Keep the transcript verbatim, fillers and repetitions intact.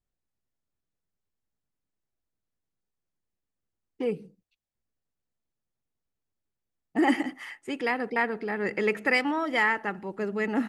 Sí. Sí, claro, claro, claro. El extremo ya tampoco es bueno.